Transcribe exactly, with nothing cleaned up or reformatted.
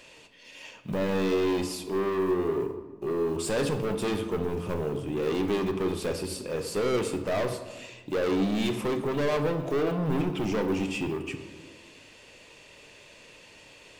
Mas o, o sete ponto seis ficou muito famoso. E aí veio depois o C S Source e tal. E aí foi quando alavancou muitos jogos de tiro. Tipo,